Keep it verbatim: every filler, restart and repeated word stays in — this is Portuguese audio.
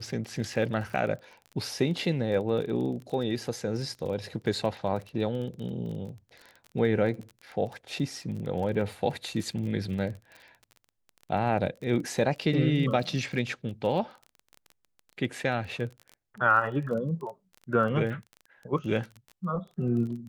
sendo sincero, mas, cara, o Sentinela, eu conheço assim, as histórias que o pessoal fala que ele é um, um, um herói fortíssimo, é um herói fortíssimo mesmo, né? Cara, eu, será que Sim, ele mano. bate de frente com o Thor? O que que você acha? Ah, ele ganha, pô. Ganha. Ganha, Oxe. ganha. Nossa, hum,